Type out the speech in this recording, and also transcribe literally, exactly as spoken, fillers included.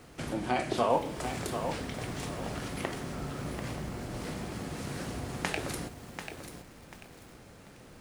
Mình hạ số, hạ số.